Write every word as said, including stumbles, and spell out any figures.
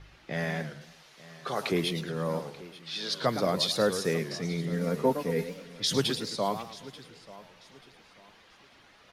and Caucasian girl. She just comes on, she starts singing, and you're like, okay. She switches the song.